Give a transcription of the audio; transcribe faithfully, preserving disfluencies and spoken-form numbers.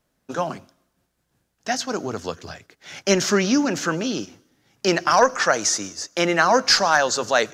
going. That's what it would have looked like. And for you and for me, in our crises and in our trials of life,